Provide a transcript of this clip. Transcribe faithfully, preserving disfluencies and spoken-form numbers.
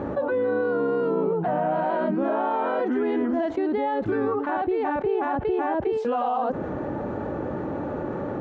of you and the dreams that you dare to. Happy, happy, happy, happy sloth.